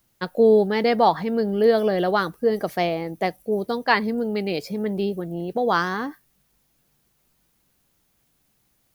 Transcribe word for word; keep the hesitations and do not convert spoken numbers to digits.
อะ กูไม่ได้บอกให้มึงเลือกเลยระหว่างเพื่อนกับแฟน แต่กูต้องการให้มึง manage ให้มันดีกว่านี้เปล่าวะ?